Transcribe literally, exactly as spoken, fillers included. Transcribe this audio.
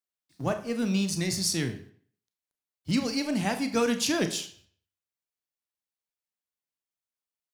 whatever means necessary. He will even have you go to church.